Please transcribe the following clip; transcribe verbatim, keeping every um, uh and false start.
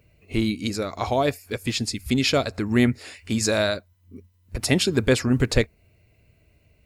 He is a, a high efficiency finisher at the rim. He's a, potentially the best rim protector